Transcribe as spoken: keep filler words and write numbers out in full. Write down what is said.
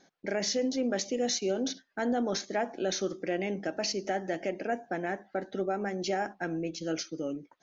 Recents investigacions han demostrat la sorprenent capacitat d'aquest ratpenat per trobar menjar enmig del soroll.